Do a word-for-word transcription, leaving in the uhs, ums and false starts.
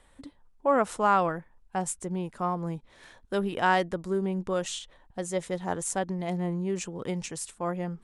or a flower?" asked Demi calmly, though he eyed the blooming bush as if it had a sudden and unusual interest for him.